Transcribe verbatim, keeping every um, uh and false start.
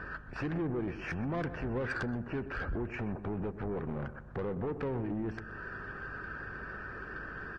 Сергей Борисович, в марте ваш комитет очень плодотворно поработал и